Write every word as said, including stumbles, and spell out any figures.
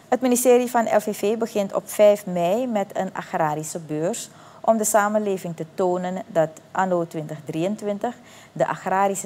Het ministerie van L V V begint op vijf mei met een agrarische beurs om de samenleving te tonen dat anno tweeduizend drieëntwintig de agrarische